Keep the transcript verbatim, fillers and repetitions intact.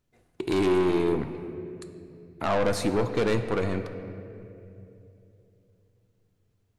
Eh, ahora, si vos querés, por ejemplo,